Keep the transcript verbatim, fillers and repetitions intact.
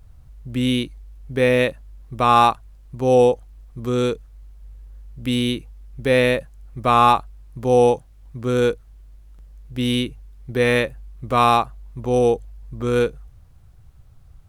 비, 배, 바, 보, 브, 비, 배, 바, 보, 브, 비, 배, 바, 보, 브